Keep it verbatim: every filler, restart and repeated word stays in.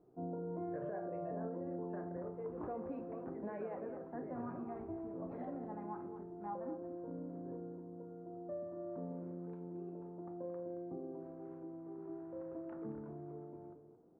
O sea, primera vez, o sea, creo que ellos... Don't peek. Not yet. First I want you guys to open them, and then I want you to smell them.